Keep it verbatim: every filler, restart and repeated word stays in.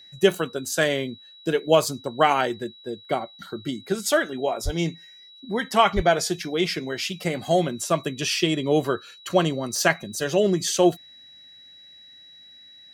different than saying that it wasn't the ride that, that got her beat, because it certainly was. I mean, we're talking about a situation where she came home in something just shading over twenty-one seconds. There's only so